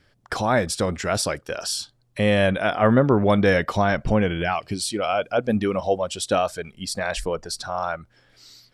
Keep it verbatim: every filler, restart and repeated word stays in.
clients don't dress like this. And I remember one day a client pointed it out because, you know, I'd, I'd been doing a whole bunch of stuff in East Nashville at this time.